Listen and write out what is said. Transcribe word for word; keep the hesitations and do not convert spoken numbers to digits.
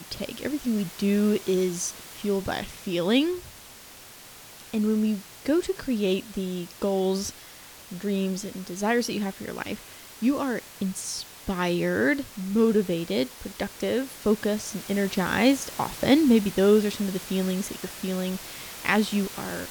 take. Everything we do is fueled by a feeling. And when we go to create the goals, dreams, and desires that you have for your life, you are inspired, motivated, productive, focused, and energized often. Maybe those are some of the feelings that you're feeling as you are